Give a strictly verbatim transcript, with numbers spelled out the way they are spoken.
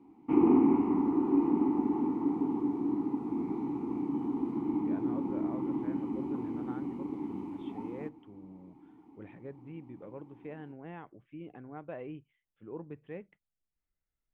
يعني عاوز عاوز افهمك برضو ان انا عندي برضو في المشايات و... والحاجات دي بيبقى برضو فيها انواع، وفي انواع بقى ايه في الاورب تراك.